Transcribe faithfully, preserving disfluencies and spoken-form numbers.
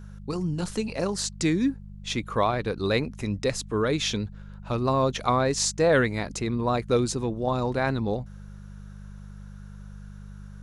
"Will nothing else do?" she cried at length in desperation, her large eyes staring at him like those of a wild animal.